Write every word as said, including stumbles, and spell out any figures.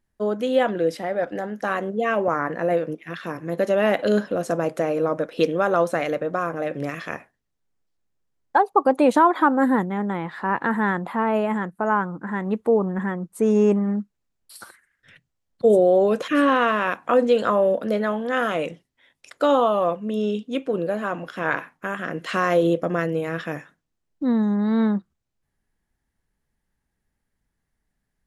โซเดียมหรือใช้แบบน้ำตาลหญ้าหวานอะไรแบบเนี้ยค่ะมันก็จะได้เออเราสบายใจเราแบบเห็นว่าเราใส่อะไรไปบ้างอะไรแบบเนี้ยค่ะแล้วปกติชอบทำอาหารแนวไหนคะอาหารไทยอาหารฝรั่งอาหารญี่ปุ่นอาหารจีนโหถ้าเอาจริงๆเอาเน้นเอาง่ายก็มีญี่ปุ่นก็ทำค่ะอาหารไทยประมาณเนี้ยค่ะอืม